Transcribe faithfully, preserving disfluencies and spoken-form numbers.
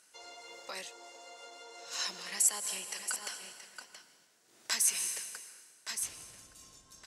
पर हमारा साथ यहीं तक का था, बस यहीं तक, बस यहीं तक।